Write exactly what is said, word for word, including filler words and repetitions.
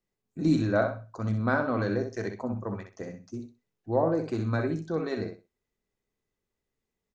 Lilla, con in mano le lettere compromettenti, vuole che il marito le lê.